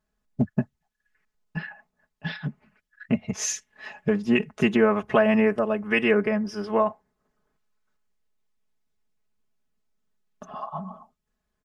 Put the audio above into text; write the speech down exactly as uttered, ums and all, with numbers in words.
Nice. Have you, did you ever play any of the like video games as well? Oh.